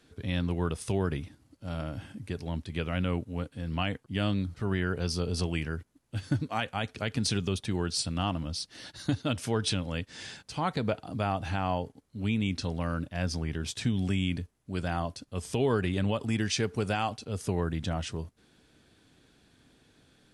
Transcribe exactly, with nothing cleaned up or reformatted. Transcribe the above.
and the word authority uh, get lumped together. I know in my young career as a, as a leader, I, I, I consider those two words synonymous, unfortunately. Talk about, about how we need to learn as leaders to lead without authority, and what leadership without authority, Joshua?